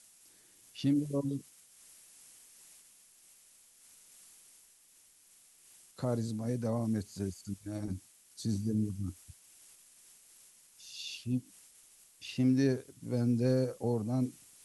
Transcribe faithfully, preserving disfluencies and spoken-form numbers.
Şimdi o karizmayı devam ettirsin yani sizden gibi. Şi- Şimdi ben de oradan